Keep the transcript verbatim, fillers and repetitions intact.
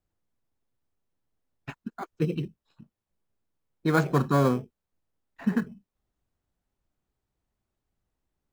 Sí, ibas por todo.